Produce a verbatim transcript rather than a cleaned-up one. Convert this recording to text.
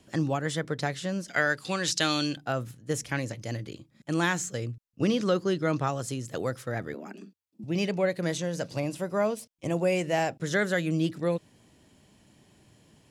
and watershed protections are a cornerstone of this county's identity. And lastly, we need locally grown policies that work for everyone. We need a Board of Commissioners that plans for growth in a way that preserves our unique role.